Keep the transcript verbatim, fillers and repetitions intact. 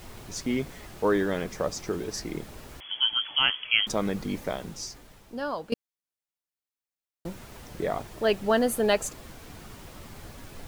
Trubisky, or you're going to trust Trubisky. It's on the defense. No. Yeah. Like, when is the next...